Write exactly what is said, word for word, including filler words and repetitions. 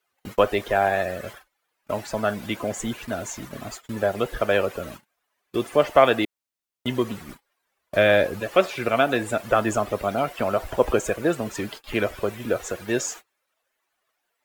hypothécaires, donc ils sont dans les conseillers financiers, dans cet univers-là de travailleurs autonomes. D'autres fois, je parle des immobiliers. Euh, des fois, je suis vraiment dans des, dans des entrepreneurs qui ont leur propre service, donc c'est eux qui créent leurs produits, leurs services.